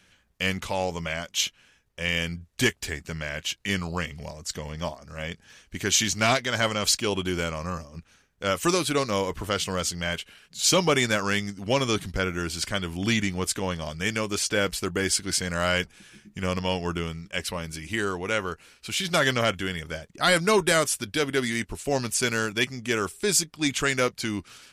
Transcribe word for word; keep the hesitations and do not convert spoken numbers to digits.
and call the match and dictate the match in ring while it's going on, right? Because she's not going to have enough skill to do that on her own. Uh, for those who don't know, a professional wrestling match, somebody in that ring, one of the competitors is kind of leading what's going on. They know the steps. They're basically saying, all right, you know, in a moment we're doing X, Y, and Z here or whatever. So she's not going to know how to do any of that. I have no doubts the W W E Performance Center, they can get her physically trained up to